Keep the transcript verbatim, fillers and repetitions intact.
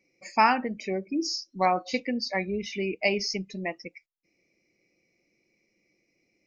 Found in turkeys, while chickens are usually asymptomatic.